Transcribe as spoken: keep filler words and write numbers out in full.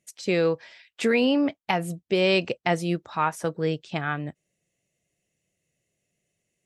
to dream as big as you possibly can.